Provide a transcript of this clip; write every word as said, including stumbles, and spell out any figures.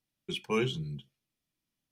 was poisoned.